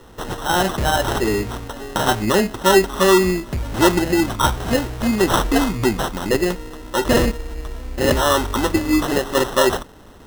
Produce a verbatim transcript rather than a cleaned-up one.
I got this. I play play limited. I can't see the thing, nigga. Okay? And um, I'm gonna be using it for the first